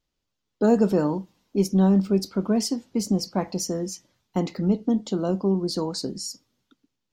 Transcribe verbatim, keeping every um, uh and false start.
Burgerville is known for its progressive business practices and commitment to local resources.